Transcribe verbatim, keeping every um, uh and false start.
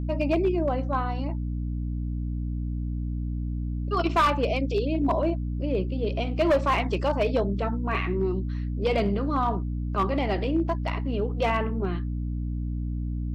cái cái gánh cái wifi á. Cái wifi thì em chỉ mỗi cái gì cái gì em cái wifi em chỉ có thể dùng trong mạng gia đình đúng không? Còn cái này là đến tất cả nhiều quốc gia luôn mà.